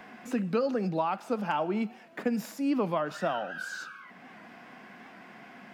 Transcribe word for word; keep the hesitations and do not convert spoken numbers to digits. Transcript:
basic building blocks of how we conceive of ourselves.